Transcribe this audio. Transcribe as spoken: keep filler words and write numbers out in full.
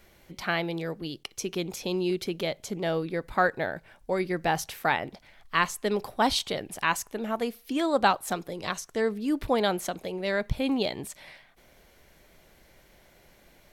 time in your week to continue to get to know your partner or your best friend. Ask them questions. Ask them how they feel about something. Ask their viewpoint on something, their opinions.